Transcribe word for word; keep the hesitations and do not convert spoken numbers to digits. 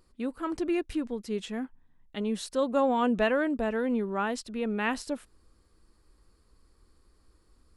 You come to be a pupil teacher, and you still go on better and better, and you rise to be a master.